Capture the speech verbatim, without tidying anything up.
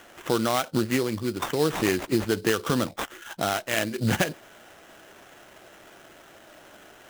for not revealing who the source is, is that they're criminals. Uh, and that